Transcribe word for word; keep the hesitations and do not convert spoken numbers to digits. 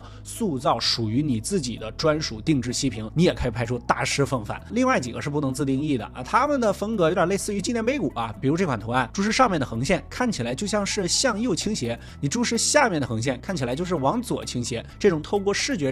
塑造属于你自己的专属定制息屏，你也可以拍出大师风范。另外几个是不能自定义的啊，他们的风格有点类似于纪念碑谷啊，比如这款图案，注视上面的横线看起来就像是向右倾斜，你注视下面的横线看起来就是往左倾斜，这种透过视觉